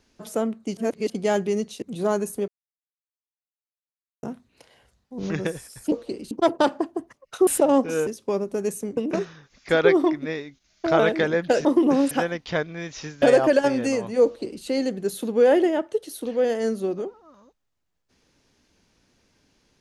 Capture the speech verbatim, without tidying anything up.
yapsam diyeceğim ki gel beni çi- güzel resim yap. Onu da çok iyi. Sağ ol Ee, siz bu arada resimden. Kara Tamam. ne kara Yani kalem ka- çi- ondan sonra çizene kendini çiz de kara yaptın kalem yani değil o. yok şeyle bir de sulu boyayla yaptı ki sulu boya en zoru.